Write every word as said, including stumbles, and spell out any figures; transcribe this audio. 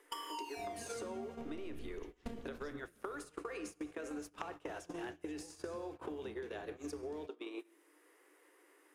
and to hear from so many of you that have run your first race because of this podcast, man. It is so cool to hear that. It means the world to me.